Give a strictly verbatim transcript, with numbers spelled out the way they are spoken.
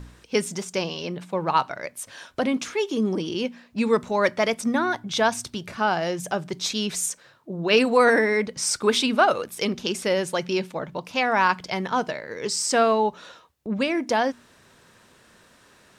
his disdain for Roberts. But intriguingly, you report that it's not just because of the chief's wayward, squishy votes in cases like the Affordable Care Act and others. So where does